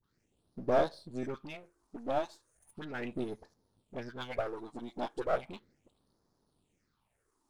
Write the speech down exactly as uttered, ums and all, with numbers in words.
dash zero तीन dash फिर ninety eight ऐसे करके डालोगे फिर इतना आपके डाल के